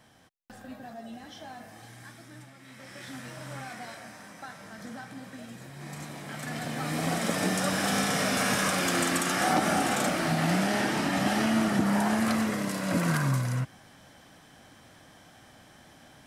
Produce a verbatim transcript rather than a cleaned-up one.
Pripravený na šach. Ako sme hovorili, bezpečný východov rada. Pak máte zapnutý. A